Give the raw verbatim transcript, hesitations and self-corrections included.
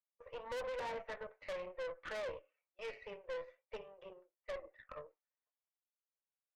immobilize and obtain their prey using their stinging tentacles.